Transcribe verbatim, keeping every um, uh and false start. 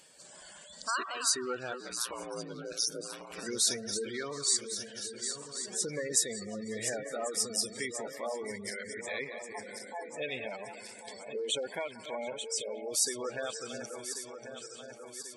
Hi. See what happens while we're in the midst of producing videos. It's amazing when you have thousands of people following you every day. Anyhow, there's our cotton plant, so we'll see what happens.